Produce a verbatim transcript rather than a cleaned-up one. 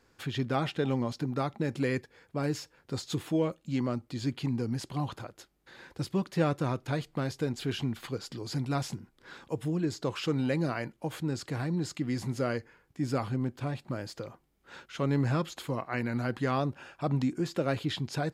grafische Darstellung aus dem Darknet lädt, weiß, dass zuvor jemand diese Kinder missbraucht hat. Das Burgtheater hat Teichtmeister inzwischen fristlos entlassen, obwohl es doch schon länger ein offenes Geheimnis gewesen sei, die Sache mit Teichtmeister. Schon im Herbst vor eineinhalb Jahren haben die österreichischen Zeitungen